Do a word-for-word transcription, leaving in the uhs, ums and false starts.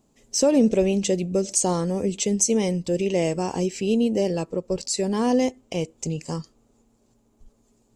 Solo in provincia di Bolzano il censimento rileva ai fini della proporzionale etnica.